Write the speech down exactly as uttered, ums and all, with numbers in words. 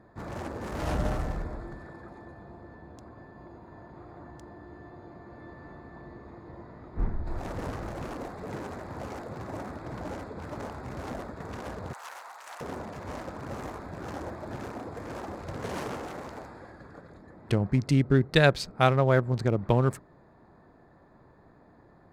Don't be deep root depths. I don't know why everyone's got a boner for